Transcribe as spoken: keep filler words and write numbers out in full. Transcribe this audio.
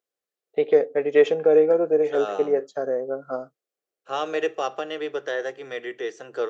ठीक है, मेडिटेशन करेगा तो तेरे हेल्थ के लिए हाँ। अच्छा रहेगा। हाँ। हाँ, मेरे पापा ने भी बताया था कि मेडिटेशन करो।